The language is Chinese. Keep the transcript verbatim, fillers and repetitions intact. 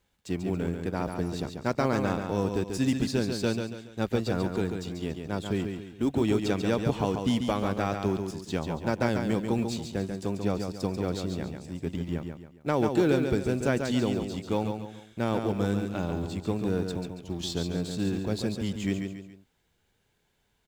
节目呢跟大家分享。那当然啦，我的资历不是很深，那分享我个人经验。那所以如果有讲比较不好的地方啊，大家多指教。那当然没有攻击，但是宗教是宗教信仰是一个力量。那我个人本身在基隆五级宫，那我们呃五级宫的主神呢是关圣帝君。